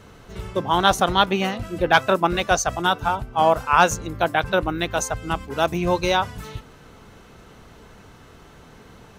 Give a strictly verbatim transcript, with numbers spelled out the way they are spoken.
तो भावना शर्मा भी हैं, इनके डॉक्टर बनने का सपना था और आज इनका डॉक्टर बनने का सपना पूरा भी हो गया।